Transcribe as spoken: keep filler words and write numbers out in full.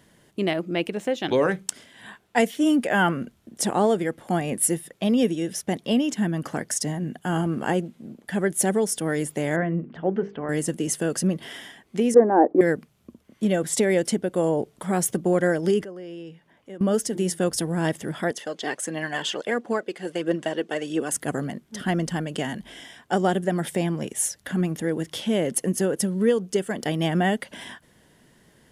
you know, make a decision. Lori? I think um, to all of your points, if any of you have spent any time in Clarkston, um, I covered several stories there and told the stories of these folks. I mean, these are not your, you know, stereotypical cross the border illegally. Most of these folks arrive through Hartsfield-Jackson International Airport because they've been vetted by the U S government time and time again. A lot of them are families coming through with kids. And so it's a real different dynamic.